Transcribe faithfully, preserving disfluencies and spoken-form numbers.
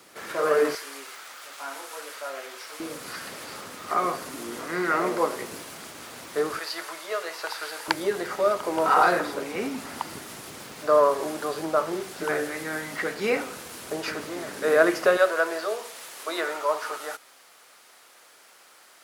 Ah, non, pas vu. Et vous faisiez bouillir, ça se faisait bouillir des fois? Comment Ah, oui. Dans, ou dans une marmite? Ben, euh, une chaudière. Une chaudière. Et à l'extérieur de la maison? Oui, il y avait une grande chaudière.